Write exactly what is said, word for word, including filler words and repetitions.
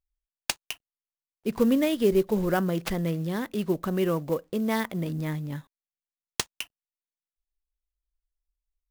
ikũmi na igĩrĩ kũhũra maita na inya igũka mĩrongo ĩna na inyanya.